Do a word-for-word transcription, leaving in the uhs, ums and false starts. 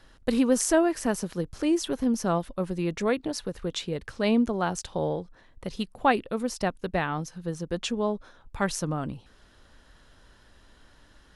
But he was so excessively pleased with himself over the adroitness with which he had claimed the last hole that he quite overstepped the bounds of his habitual parsimony.